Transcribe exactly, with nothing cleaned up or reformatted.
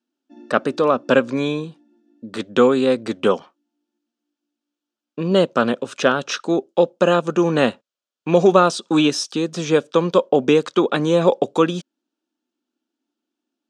Kapitola první. Kdo je kdo? Ne, pane ovčáčku, opravdu ne. Mohu vás ujistit, že v tomto objektu ani jeho okolí